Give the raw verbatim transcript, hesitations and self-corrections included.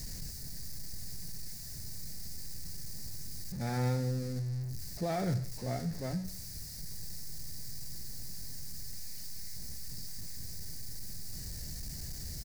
Ah, claro, claro, claro.